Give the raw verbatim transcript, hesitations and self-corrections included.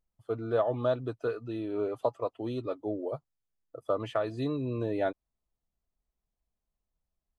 في العمال بتقضي فترة طويلة جوه، فمش عايزين يعني.